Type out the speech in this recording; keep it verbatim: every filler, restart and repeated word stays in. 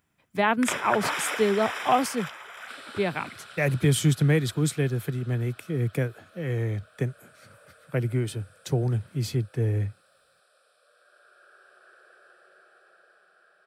verdensarvssteder også bliver ramt. Ja, de bliver systematisk udslettet, fordi man ikke øh, gad øh, den religiøse tone i sit... Øh